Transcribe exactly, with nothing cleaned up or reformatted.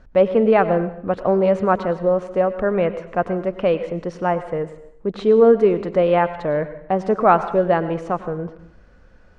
Bake in the oven, but only as much as will still permit cutting the cakes into slices, which you will do the day after, as the crust will then be softened.